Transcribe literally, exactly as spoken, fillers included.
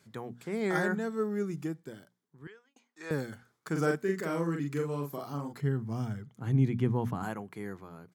don't care. I never really get that. Really? Yeah. Because I think I already give off a I don't care vibe. I need to give off a I don't care vibe.